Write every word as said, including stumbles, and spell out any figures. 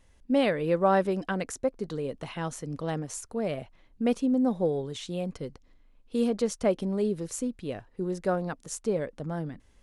Mary, arriving unexpectedly at the house in Glamis Square, met him in the hall as she entered. He had just taken leave of Sepia, who was going up the stair at the moment.